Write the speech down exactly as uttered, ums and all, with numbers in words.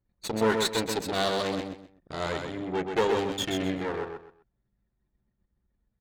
some more extensive modeling, uh, you would go into your